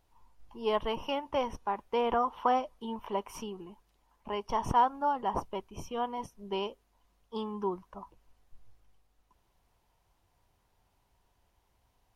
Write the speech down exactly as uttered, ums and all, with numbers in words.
Y el regente Espartero fue inflexible, rechazando las peticiones de indulto.